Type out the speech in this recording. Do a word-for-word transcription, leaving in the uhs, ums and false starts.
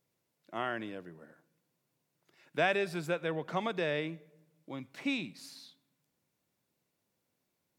Irony everywhere. That is, is that there will come a day when peace